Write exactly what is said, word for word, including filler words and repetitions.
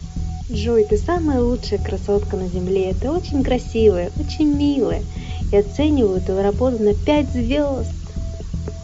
Джой, ты самая лучшая красотка на земле, ты очень красивая, очень милая. Я оцениваю твою работу на пять звезд.